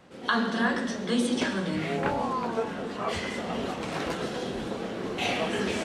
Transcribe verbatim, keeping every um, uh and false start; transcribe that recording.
Антракт десять хвилин.